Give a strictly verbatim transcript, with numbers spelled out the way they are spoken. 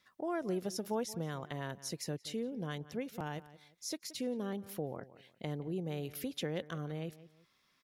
Or leave us a voicemail at six oh two, nine three five, six two nine four, and we may feature it on a